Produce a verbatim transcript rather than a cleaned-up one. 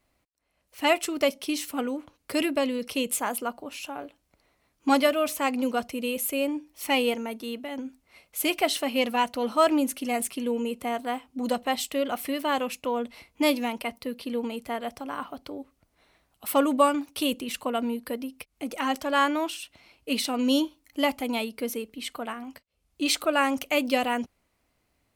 Felcsút egy kis falu, körülbelül kétszáz lakossal. Magyarország nyugati részén, Fejér megyében. Székesfehérvártól harminckilenc kilométerre, Budapesttől, a fővárostól negyvenkét kilométerre található. A faluban két iskola működik, egy általános és a mi letenyei középiskolánk. Iskolánk egyaránt